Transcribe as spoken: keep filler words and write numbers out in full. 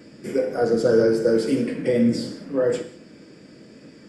As I say, those, those ink pens wrote